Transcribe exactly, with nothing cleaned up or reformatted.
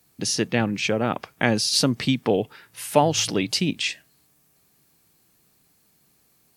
to sit down and shut up, as some people falsely teach.